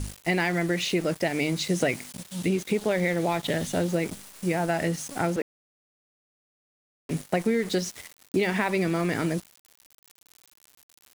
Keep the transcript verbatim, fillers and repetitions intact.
And I remember she looked at me and she's like, these people are here to watch us. I was like, yeah, that is, I was like, like we were just, you know, having a moment on the